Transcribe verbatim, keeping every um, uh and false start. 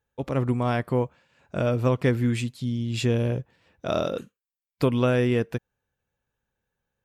opravdu má jako uh, velké využití, že uh, tohle je tak